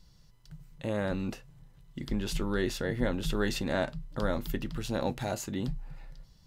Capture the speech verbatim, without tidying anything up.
and you can just erase right here. I'm just erasing at around fifty percent opacity.